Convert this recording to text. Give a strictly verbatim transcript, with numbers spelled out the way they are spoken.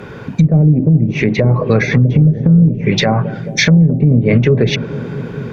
意大利物理学家和神经生理学家生物电研究的